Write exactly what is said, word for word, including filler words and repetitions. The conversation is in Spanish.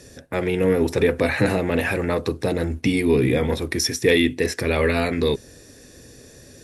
A mí no me gustaría para nada manejar un auto tan antiguo, digamos, o que se esté ahí descalabrando.